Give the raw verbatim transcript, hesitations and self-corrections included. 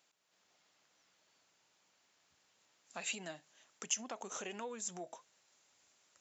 афина почему такой хреновый звук